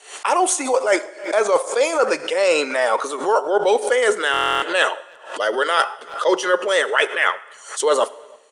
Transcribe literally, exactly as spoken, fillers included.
I don't see what, like, as a fan of the game now, because we're, we're both fans now, now. Like, we're not coaching or playing right now. So as a